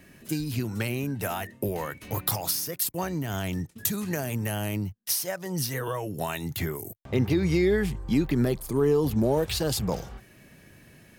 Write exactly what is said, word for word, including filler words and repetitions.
the humane dot org or call six one nine, two nine nine, seven zero one two. In two years, you can make thrills more accessible.